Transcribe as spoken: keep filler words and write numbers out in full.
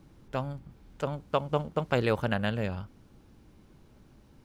ต้องต้องต้องต้องต้องไปเร็วขนาดนั้นเลยเหรอ